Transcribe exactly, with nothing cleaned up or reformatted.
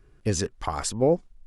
Is it possible?